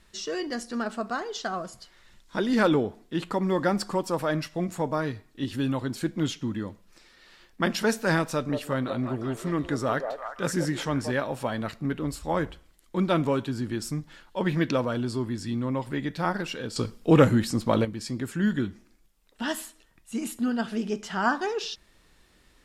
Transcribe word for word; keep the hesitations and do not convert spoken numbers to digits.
Schön, dass du mal vorbeischaust. Hallihallo, ich komme nur ganz kurz auf einen Sprung vorbei. Ich will noch ins Fitnessstudio. Mein Schwesterherz hat mich vorhin angerufen und gesagt, dass sie sich schon sehr auf Weihnachten mit uns freut. Und dann wollte sie wissen, ob ich mittlerweile so wie sie nur noch vegetarisch esse oder höchstens mal ein bisschen Geflügel. Was? Sie ist nur noch vegetarisch?